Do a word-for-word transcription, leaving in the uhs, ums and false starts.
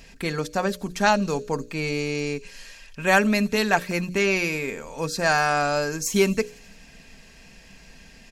que lo estaba escuchando, porque realmente la gente, o sea, siente